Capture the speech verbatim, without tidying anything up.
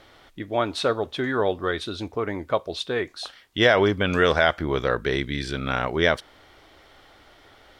You've won several two-year-old races, including a couple stakes. Yeah, we've been real happy with our babies, and uh, we have